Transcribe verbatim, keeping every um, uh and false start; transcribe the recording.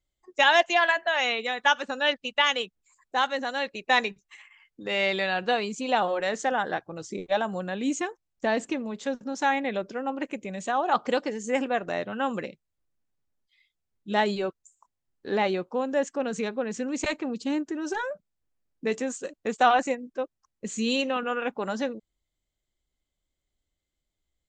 Ya me estoy hablando de, yo estaba pensando en el Titanic, estaba pensando en el Titanic de Leonardo da Vinci, la obra esa, la, la conocida, la Mona Lisa. Sabes que muchos no saben el otro nombre que tiene esa obra, o creo que ese es el verdadero nombre. La, Gio- la Gioconda es conocida con ese nombre, y sabe que mucha gente no sabe. De hecho, es- estaba haciendo, sí, no, no lo reconocen.